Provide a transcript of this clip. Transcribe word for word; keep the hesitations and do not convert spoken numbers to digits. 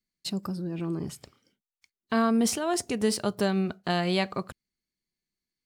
się okazuje, że ona jest. A myślałaś kiedyś o tym, jak określić